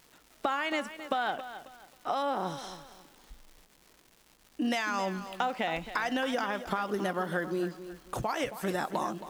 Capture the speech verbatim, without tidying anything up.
Fine as fuck. Ugh. Now, okay, I know y'all have probably never heard me quiet for that long.